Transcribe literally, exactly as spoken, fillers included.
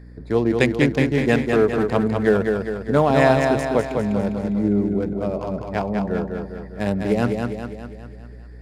Julie, thank you, thank you again for, for coming here. You know, I asked this question to you with, uh, on the calendar, and the answer